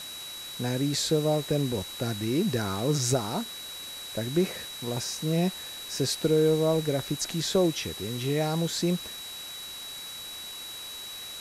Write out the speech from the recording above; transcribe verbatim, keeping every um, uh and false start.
narýsoval ten bod tady dál za, tak bych vlastně sestrojoval grafický součet, jenže já musím